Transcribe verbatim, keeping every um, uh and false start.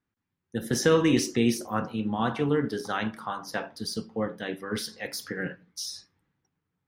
The facility is based on a modular design concept to support diverse experience.